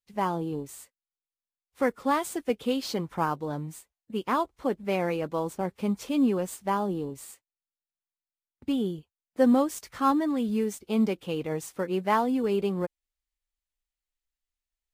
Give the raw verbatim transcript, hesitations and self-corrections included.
values. For classification problems, the output variables are continuous values. B. The most commonly used indicators for evaluating